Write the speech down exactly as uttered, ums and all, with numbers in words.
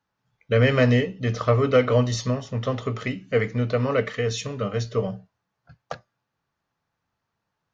La même année, des travaux d'agrandissement sont entrepris avec notamment la création d'un restaurant.